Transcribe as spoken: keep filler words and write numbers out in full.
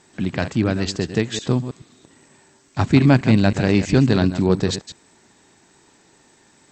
explicativa de este texto, afirma que en la tradición del Antiguo Testamento